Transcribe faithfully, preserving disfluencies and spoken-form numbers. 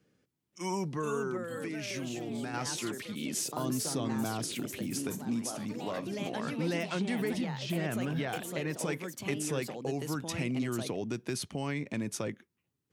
uber, uber visual, visual masterpiece, unsung masterpiece, masterpiece that needs to be loved Le more. Underrated Le underrated gem. gem. Yeah, and it's like, yeah. It's like, it's like over ten years old at this point, and it's like